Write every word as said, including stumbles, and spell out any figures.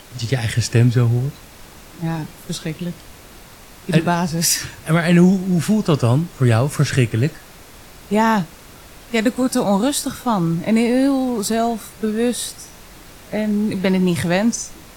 Dat je je eigen stem zo hoort? Ja, verschrikkelijk. In de en, basis. En, maar, en hoe, hoe voelt dat dan voor jou? Verschrikkelijk? Ja, ja, ik word er onrustig van. En heel zelfbewust. En ik ben het niet gewend.